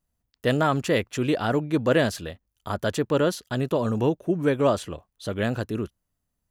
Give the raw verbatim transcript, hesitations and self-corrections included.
तेन्ना आमचें ऍक्च्युली आरोग्य बरें आसलें, आतांचे परस आनी तो अणभव खूब वेगळो आसलो, सगळ्यां खातीरूच.